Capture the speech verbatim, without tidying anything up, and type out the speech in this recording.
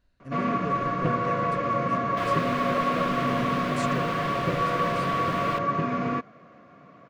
And when the wood had burned down to blow embers, the story